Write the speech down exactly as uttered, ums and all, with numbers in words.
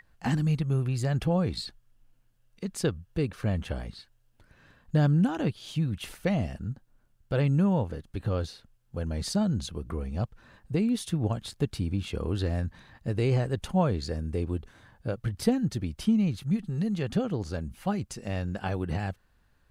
animated movies and toys. It's a big franchise. Now, I'm not a huge fan, but I know of it because when my sons were growing up, they used to watch the T V shows and they had the toys and they would uh, pretend to be Teenage Mutant Ninja Turtles and fight, and I would have